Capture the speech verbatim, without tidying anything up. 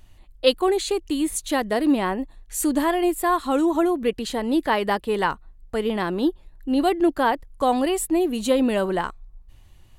एकोणीसशे तीसच्या दरम्यान, सुधारणेचा हळूहळू ब्रिटिशांनी कायदा केला, परिणामी निवडणुकांत काँग्रेसने विजय मिळवला.